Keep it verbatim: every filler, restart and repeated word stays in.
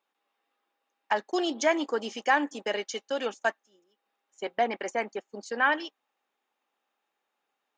Alcuni geni codificanti per recettori olfattivi, sebbene presenti e funzionali,